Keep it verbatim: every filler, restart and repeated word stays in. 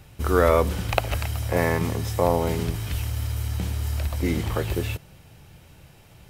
grub and installing the partition.